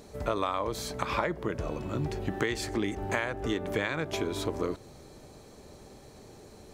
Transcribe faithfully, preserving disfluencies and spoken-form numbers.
allows a hybrid element. You basically add the advantages of those